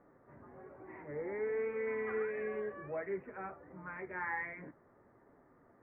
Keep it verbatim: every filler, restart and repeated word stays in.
Hey, what is up, my guy?